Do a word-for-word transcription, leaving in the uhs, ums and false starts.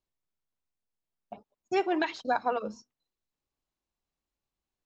سيبك من المحشي بقى خلاص.